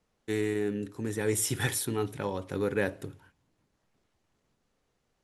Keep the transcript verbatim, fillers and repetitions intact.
ehm, come se avessi perso un'altra volta, corretto?